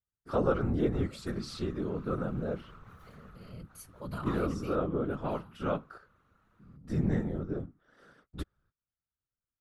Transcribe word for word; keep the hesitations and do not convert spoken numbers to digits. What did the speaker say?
Kalar'ın yeni yükselişiydi o dönemler. Evet, o da Biraz daha böyle hard rock dinleniyordu.